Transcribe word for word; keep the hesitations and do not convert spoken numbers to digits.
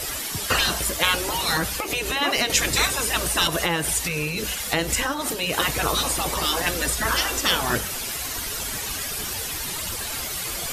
and more. He then introduces himself as Steve and tells me I can also call him Mister Hightower.